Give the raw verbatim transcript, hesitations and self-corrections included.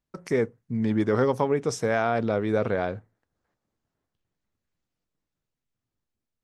que mi videojuego favorito sea en la vida real.